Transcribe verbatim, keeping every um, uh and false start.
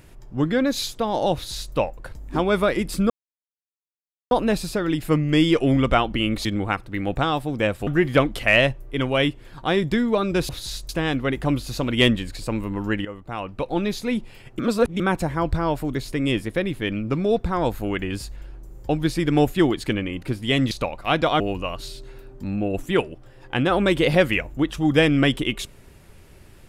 We're going to start off stock. However, it's not Not necessarily for me all about being will have to be more powerful, therefore I really don't care, in a way. I do understand when it comes to some of the engines, because some of them are really overpowered, but honestly, it doesn't matter how powerful this thing is. If anything, the more powerful it is, obviously the more fuel it's going to need, because the engine stock, I don't or thus more fuel, and that will make it heavier, which will then make it